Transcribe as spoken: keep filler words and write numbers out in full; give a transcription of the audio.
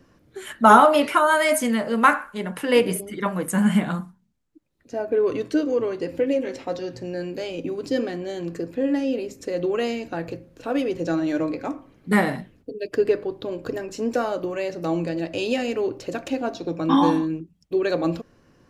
마음이 편안해지는 음악, 이런 플레이리스트 음. 이런 거 있잖아요. 제가 그리고 유튜브로 이제 플리를 자주 듣는데 요즘에는 그 플레이리스트에 노래가 이렇게 삽입이 되잖아요, 여러 개가. 네. 근데 그게 보통 그냥 진짜 노래에서 나온 게 아니라 에이아이로 제작해가지고 헉, 만든 노래가 많더라고요.